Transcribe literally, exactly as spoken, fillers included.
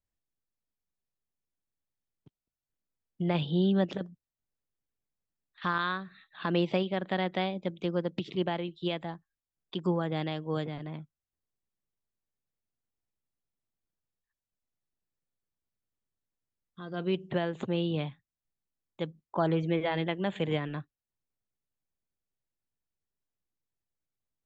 नहीं मतलब, हाँ, हमेशा ही करता रहता है, जब देखो तब पिछली बार भी किया था कि गोवा जाना है, गोवा जाना है। हाँ तो अभी ट्वेल्थ में ही है, जब कॉलेज में जाने लगना फिर जाना।